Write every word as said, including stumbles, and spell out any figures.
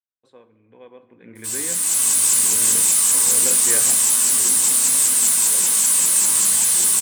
خاصة باللغة برضه الإنجليزية و لأ سياحة.